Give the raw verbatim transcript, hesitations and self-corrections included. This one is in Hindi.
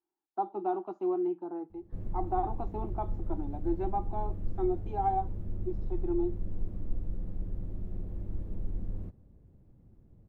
तब तो दारू का सेवन नहीं कर रहे थे। आप दारू का सेवन कब से करने लगे? जब आपका संगति आया इस क्षेत्र में।